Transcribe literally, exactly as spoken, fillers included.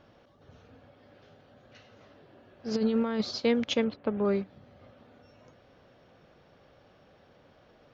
Занимаюсь всем, чем с тобой.